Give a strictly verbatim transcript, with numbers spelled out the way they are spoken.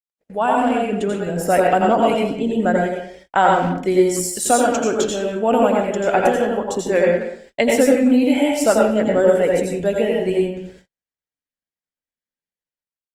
why am I even doing this? Like, I'm not making any money. Um, there's so much work to do. What am I going to do? I don't know what to do. And so you need to have something that motivates you bigger than